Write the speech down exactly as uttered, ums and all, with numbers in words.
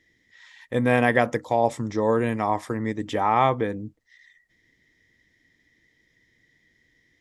And then I got the call from Jordan offering me the job, and